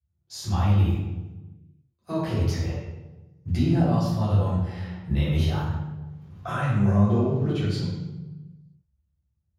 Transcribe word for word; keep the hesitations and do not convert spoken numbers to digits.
Smiley. Okay, Till. Die Herausforderung nehme ich an. I'm Rondell Richardson.